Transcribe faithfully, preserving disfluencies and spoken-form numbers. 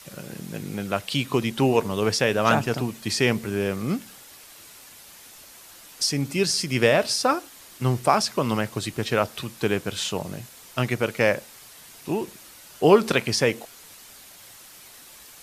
eh, nella Kiko di turno, dove sei davanti certo. a tutti sempre, mh, sentirsi diversa non fa secondo me così piacere a tutte le persone, anche perché tu, oltre che sei